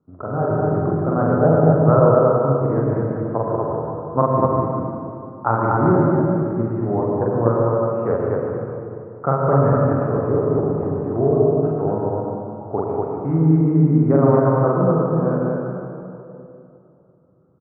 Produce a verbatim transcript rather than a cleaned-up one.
В канале, в YouTube-канале Омня задал интересный вопрос. Максим, а где среди всего этого счастье? Как понять, что человек получил всего, что он хочет? И я на этом задумался.